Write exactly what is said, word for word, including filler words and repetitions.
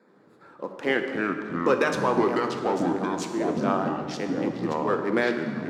of parent, parent, but that's why we have to trust in God's Spirit of God and, and His Word. Amen.